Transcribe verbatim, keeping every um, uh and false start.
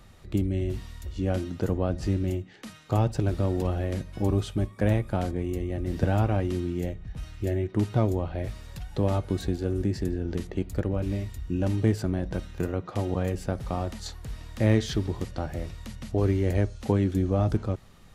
खिड़की में या दरवाजे में कांच लगा हुआ है और उसमें क्रैक आ गई है यानी दरार आई हुई है यानी टूटा हुआ है, तो आप उसे जल्दी से जल्दी ठीक करवा लें। लंबे समय तक रखा हुआ ऐसा कांच अशुभ होता है और यह कोई विवाद का